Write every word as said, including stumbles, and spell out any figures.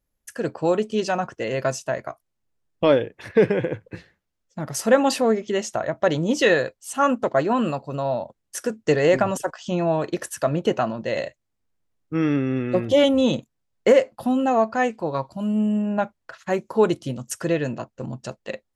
作るクオリティじゃなくて映画自体が。はい。なんかそれも衝撃でした。やっぱりにじゅうさんとかよんのこの作ってる映画の作品をいくつか見てたので、うん、余計に、え、こんな若い子がこんなハイクオリティの作れるんだって思っちゃって。